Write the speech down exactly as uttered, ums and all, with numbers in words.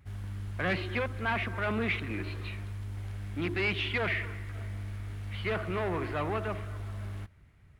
Растет наша промышленность. Не перечтешь всех новых заводов,